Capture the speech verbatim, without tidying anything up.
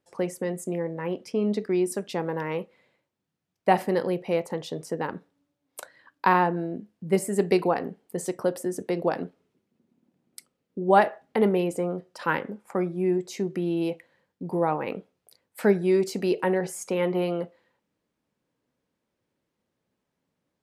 placements near nineteen degrees of Gemini, definitely pay attention to them. Um, this is a big one. This eclipse is a big one. What an amazing time for you to be growing, for you to be understanding